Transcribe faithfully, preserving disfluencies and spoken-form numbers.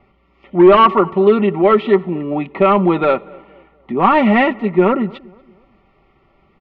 We offer polluted worship when we come with a, do I have to go to church?